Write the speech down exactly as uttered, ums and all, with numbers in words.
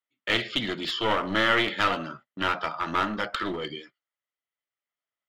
È il figlio di Suor Mary Helena, nata Amanda Krueger.